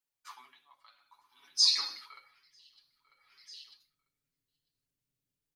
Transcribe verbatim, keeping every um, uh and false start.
Frühling auf einer Kompilation veröffentlicht.